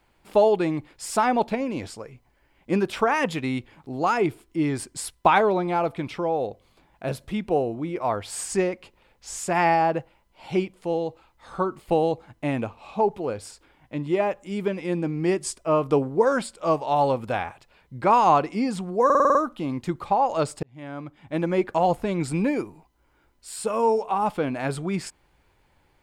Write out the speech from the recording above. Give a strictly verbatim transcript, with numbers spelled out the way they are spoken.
unfolding simultaneously. In the tragedy, life is spiraling out of control. As people, we are sick, sad, hateful, hurtful, and hopeless. And yet, even in the midst of the worst of all of that, God is working to call us to Him and to make all things new. So often as we